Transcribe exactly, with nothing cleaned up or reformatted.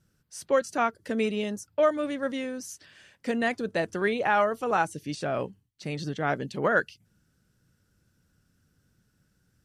sports talk, comedians, or movie reviews. Connect with that three-hour philosophy show. Change the drive into work.